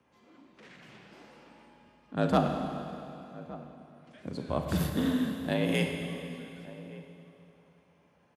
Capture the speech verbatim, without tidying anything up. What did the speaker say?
Alter. Alter. Ja, super. Ey.